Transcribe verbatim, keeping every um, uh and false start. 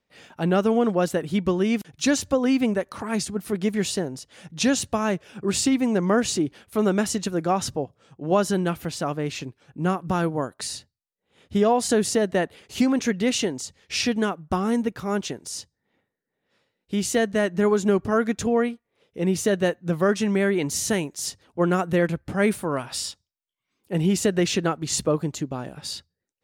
Another one was that he believed, just believing that Christ would forgive your sins, just by receiving the mercy from the message of the gospel, was enough for salvation, not by works. He also said that human traditions should not bind the conscience. He said that there was no purgatory, and he said that the Virgin Mary and saints were not there to pray for us. And he said they should not be spoken to by us.